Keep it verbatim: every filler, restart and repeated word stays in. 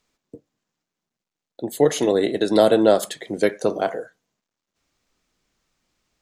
Unfortunately, it is not enough to convict the latter.